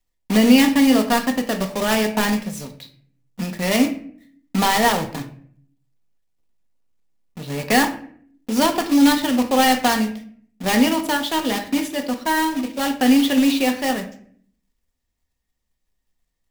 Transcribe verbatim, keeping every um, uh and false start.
נניח אני לוקחת את הבחורה היפנית הזאת, אוקיי? מעלה אותה. רגע, זאת התמונה של בחורה יפנית, ואני רוצה עכשיו להכניס לתוכה בכלל פנים של מישהי אחרת.